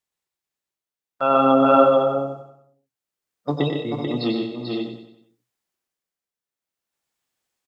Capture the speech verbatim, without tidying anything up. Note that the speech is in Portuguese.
Ah, entendi, entendi, entendi.